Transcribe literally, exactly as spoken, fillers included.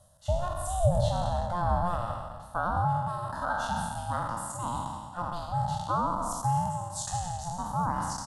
Transfusion go away, following them cautiously like a snake, hoping much all the springs and streams in the forest.